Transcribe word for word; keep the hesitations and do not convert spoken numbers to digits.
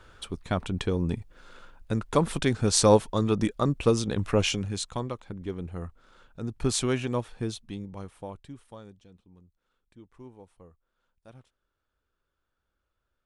with Captain Tilney, and comforting herself under the unpleasant impression his conduct had given her, and the persuasion of his being by far too fine a gentleman to approve of her, that had